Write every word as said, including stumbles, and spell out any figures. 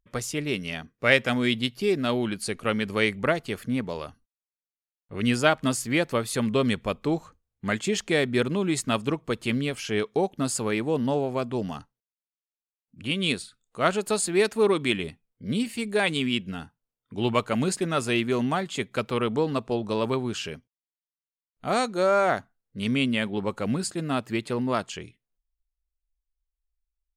поселения, поэтому и детей на улице, кроме двоих братьев, не было. Внезапно свет во всем доме потух, мальчишки обернулись на вдруг потемневшие окна своего нового дома. «Денис, кажется, свет вырубили. Нифига не видно», – глубокомысленно заявил мальчик, который был на полголовы выше. «Ага», – не менее глубокомысленно ответил младший.